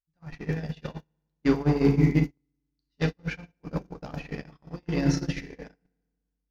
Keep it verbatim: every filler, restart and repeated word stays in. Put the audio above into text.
大学院校有位于捷克圣徒的古大学和威廉斯学院。